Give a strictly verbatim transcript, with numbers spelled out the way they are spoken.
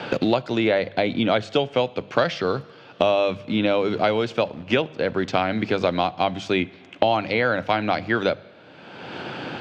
Luckily, I, I, you know, I still felt the pressure of, you know, I always felt guilt every time because I'm obviously on air, and if I'm not here for that